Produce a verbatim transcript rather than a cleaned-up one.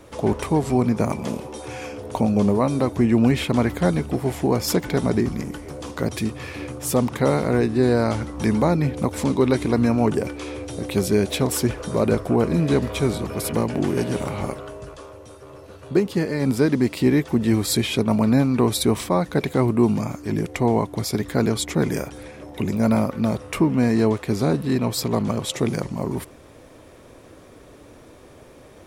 kwa utovu wa nidhamu. Kongo na Rwanda kuijumuisha Marekani kufufua sekta ya madini, wakati Samka arejea dimbani na kufunga goli lake la mia moja akichezea Chelsea baada ya kuwa nje ya mchezo kwa sababu ya jeraha. Benki ya A N Z imekiri kujihusisha na mwenendo usiofaa katika huduma iliyotoa kwa serikali ya Australia, kulingana na tume ya uwekezaji na usalama ya Australia maarufu.